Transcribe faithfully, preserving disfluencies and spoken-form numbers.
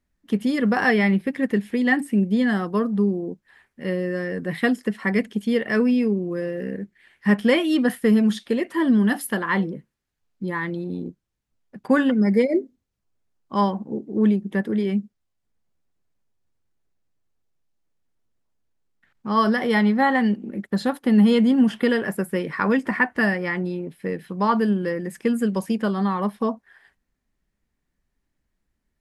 كتير بقى يعني فكرة الفريلانسنج دي أنا برضو آه، دخلت في حاجات كتير قوي، وهتلاقي بس هي مشكلتها المنافسة العالية يعني. كل مجال. اه، قولي، كنت هتقولي ايه؟ اه لا، يعني فعلا اكتشفت ان هي دي المشكلة الأساسية. حاولت حتى يعني في في بعض السكيلز البسيطة اللي انا اعرفها.